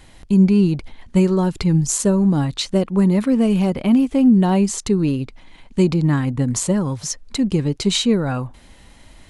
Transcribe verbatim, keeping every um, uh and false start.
Indeed, they loved him so much that whenever they had anything nice to eat, they denied themselves to give it to Shiro.